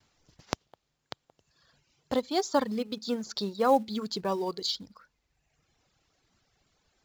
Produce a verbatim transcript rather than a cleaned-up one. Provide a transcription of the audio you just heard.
профессор лебединский я убью тебя лодочник